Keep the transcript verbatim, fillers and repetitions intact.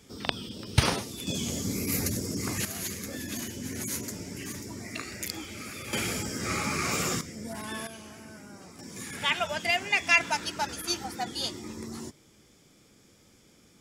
Carlos, voy a traer una carpa aquí para mis hijos también.